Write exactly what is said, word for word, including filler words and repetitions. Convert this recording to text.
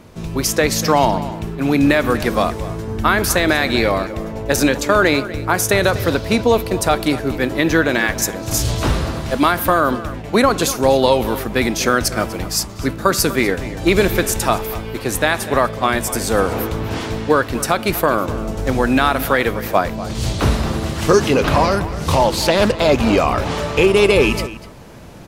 We stay strong, and we never give up. I'm Sam Aguiar. As an attorney, I stand up for the people of Kentucky who've been injured in accidents. At my firm, we don't just roll over for big insurance companies. We persevere, even if it's tough, because that's what our clients deserve. We're a Kentucky firm, and we're not afraid of a fight. Hurt in a car? Call Sam Aguiar, eight eight eight,